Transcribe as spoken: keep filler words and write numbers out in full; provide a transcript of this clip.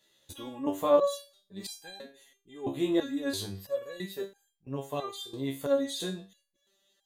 no fares listan, yugi ad yazen tarrayt n ufares n yifarisen